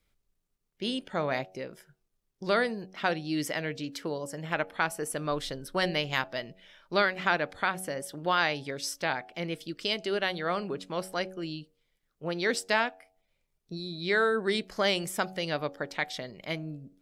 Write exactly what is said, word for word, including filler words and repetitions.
Be proactive. Learn how to use energy tools and how to process emotions when they happen. Learn how to process why you're stuck. And if you can't do it on your own, which most likely when you're stuck, you're replaying something of a protection. And